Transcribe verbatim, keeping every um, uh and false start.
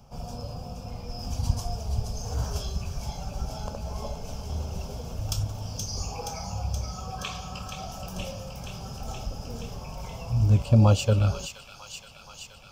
देखिए माशाल्लाह।